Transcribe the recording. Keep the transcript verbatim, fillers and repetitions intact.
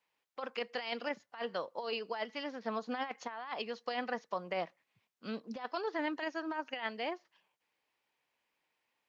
porque traen respaldo, o igual si les hacemos una agachada, ellos pueden responder. Mm, Ya cuando son empresas más grandes,